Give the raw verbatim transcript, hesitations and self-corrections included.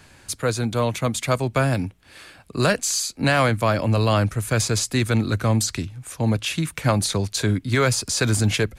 It's President Donald Trump's travel ban. Let's now invite on the line Professor Stephen Legomsky, former chief counsel to U S Citizenship